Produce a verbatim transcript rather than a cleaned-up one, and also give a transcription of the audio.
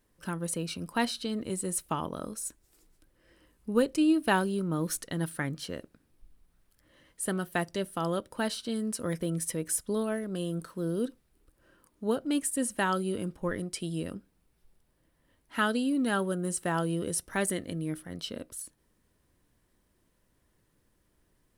Conversation question is as follows. What do you value most in a friendship? Some effective follow-up questions or things to explore may include, what makes this value important to you? How do you know when this value is present in your friendships?